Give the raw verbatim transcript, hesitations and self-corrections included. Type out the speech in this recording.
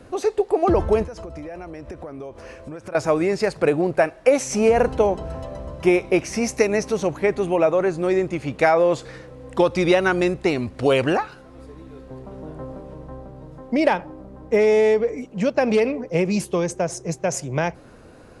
No sé tú cómo lo cuentas cotidianamente cuando nuestras audiencias preguntan, ¿es cierto que existen estos objetos voladores no identificados cotidianamente en Puebla? Mira, eh, yo también he visto estas, estas imágenes.